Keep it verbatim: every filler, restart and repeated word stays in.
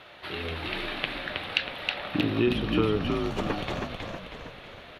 Здесь вот